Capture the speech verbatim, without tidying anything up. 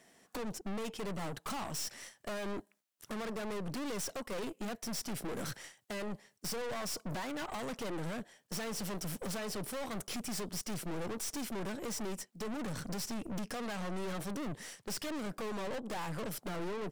komt Make It About Cause. Um, en wat ik daarmee bedoel is, oké, okay, je hebt een stiefmoeder. En zoals bijna alle kinderen zijn ze, van te, zijn ze op voorhand kritisch op de stiefmoeder. Want de stiefmoeder is niet de moeder. Dus die, die kan daar al niet aan voldoen. Dus kinderen komen al opdagen, of het nou jonge